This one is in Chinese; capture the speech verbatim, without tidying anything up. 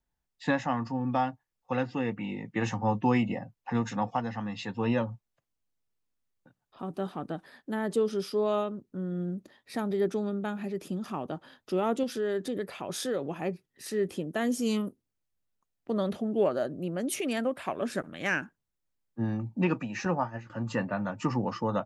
现在上了中文班，回来作业比别的小朋友多一点，他就只能花在上面写作业了。好的，好的，那就是说，嗯，上这个中文班还是挺好的，主要就是这个考试，我还是挺担心不能通过的。你们去年都考了什么呀？嗯，那个笔试的话还是很简单的，就是我说的，